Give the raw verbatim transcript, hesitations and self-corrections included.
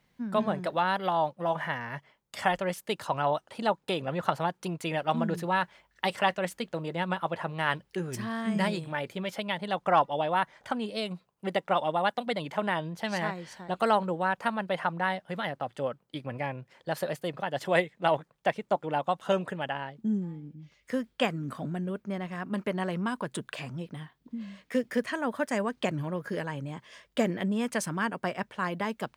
ก็เหมือนกับว่าลองลองหา characteristic ของเราที่เราเก่งแล้วมีความสามารถจริงๆเรามาดูซิว่าไอ้ characteristic ตรงนี้เนี่ยมันเอาไปทำงานอื่นได้อีกไหมที่ไม่ใช่งานที่เรากรอบเอาไว้ว่าเท่านี้เองมีแต่กรอบเอาไว้ว่าต้องเป็นอย่างนี้เท่านั้นใช่ไหมแล้วก็ลองดูว่าถ้ามันไปทำได้เฮ้ยมันอาจจะตอบโจทย์อีกเหมือนกันแล้ว self esteem ก็อาจจะช่วยเราจากที่ตกอยู่แล้วก็เพิ่มขึ้นมาได้คือแก่นของมนุษย์เนี่ยนะคะมันเป็นอะไรมากกว่าจุดแข็งอีกนะคือคือถ้าเราเข้าใจว่าแก่นของเราคืออะไรเนี่ยแก่นอันนี้จะสามารถเอาไป apply ได้กับ